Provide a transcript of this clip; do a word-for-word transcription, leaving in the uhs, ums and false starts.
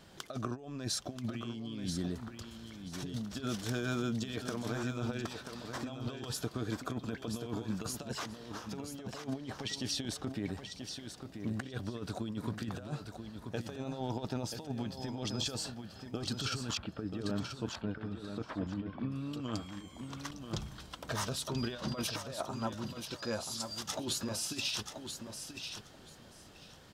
огромной скумбрии не видели. Этот, этот директор магазина говорит, нам удалось такой, говорит, крупный под Новый год достать. У них почти все искупили. Грех было такую не купить, да? Это и на Новый год, и на стол будет, и можно сейчас... Давайте тушеночки поделаем, собственно, когда скумбрия большая, она будет такая вкусно, сыщет, вкусно, сыщет.